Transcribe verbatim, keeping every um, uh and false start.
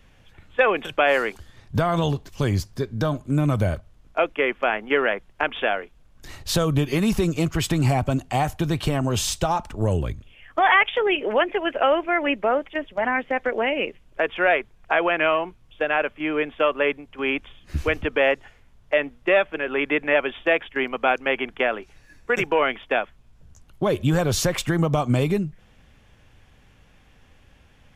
So inspiring. Donald, please, d- don't, none of that. Okay, fine. You're right. I'm sorry. So did anything interesting happen after the camera stopped rolling? Well, actually, once it was over, we both just went our separate ways. That's right. I went home, sent out a few insult-laden tweets, went to bed, and definitely didn't have a sex dream about Megyn Kelly. Pretty boring stuff. Wait, you had a sex dream about Megyn?